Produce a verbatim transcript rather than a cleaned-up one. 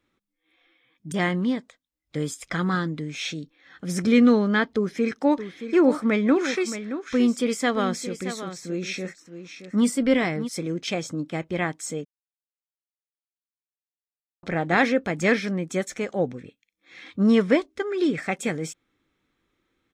Диомед, то есть командующий, взглянул на туфельку, туфельку и, ухмыльнувшись, ухмыльнувшись поинтересовался у присутствующих, не собираются ли участники операции продажи подержанной детской обуви. Не в этом ли хотелось